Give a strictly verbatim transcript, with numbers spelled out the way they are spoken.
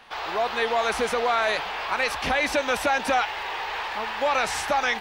Rodney Wallace is away, and it's Case in the centre. And what a stunning